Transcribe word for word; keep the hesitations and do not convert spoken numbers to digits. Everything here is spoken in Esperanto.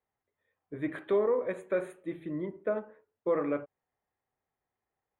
Viktoro estas difinita por la